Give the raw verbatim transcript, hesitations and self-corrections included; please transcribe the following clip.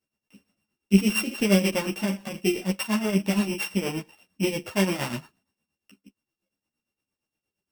It is situated on top of the Akara Dali Hill near Kolar.